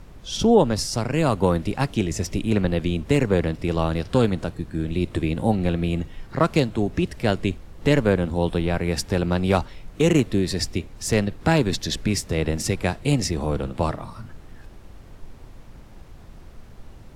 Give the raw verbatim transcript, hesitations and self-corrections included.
Suomessa reagointi äkillisesti ilmeneviin terveydentilaan ja toimintakykyyn liittyviin ongelmiin rakentuu pitkälti terveydenhuoltojärjestelmän ja erityisesti sen päivystyspisteiden sekä ensihoidon varaan.